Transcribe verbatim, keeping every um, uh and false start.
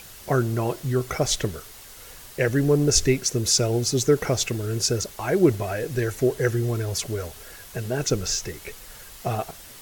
are not your customer. Everyone mistakes themselves as their customer and says, I would buy it, therefore everyone else will. And that's a mistake. Uh,